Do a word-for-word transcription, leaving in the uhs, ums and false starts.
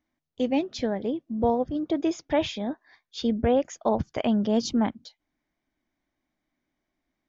Eventually, bowing to this pressure, she breaks off the engagement.